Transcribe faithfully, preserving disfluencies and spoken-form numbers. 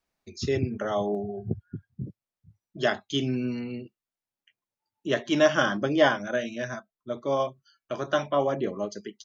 อย่างเช่นเราอยากกินอยากกินอาหารบางอย่างอะไรอย่างเงี้ยครับแล้วก็เราก็ตั้งเป้าว่าเดี๋ยวเราจะไป